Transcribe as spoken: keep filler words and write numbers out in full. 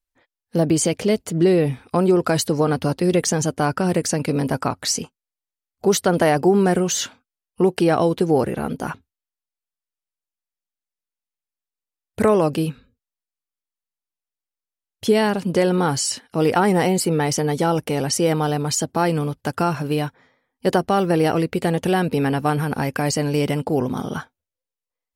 La bicyclette bleue on julkaistu vuonna tuhatyhdeksänsataakahdeksankymmentäkaksi. Kustantaja Gummerus, lukija Outi Vuoriranta. Prologi. Pierre Delmas oli aina ensimmäisenä jalkeella siemailemassa painunutta kahvia, jota palvelija oli pitänyt lämpimänä vanhanaikaisen lieden kulmalla.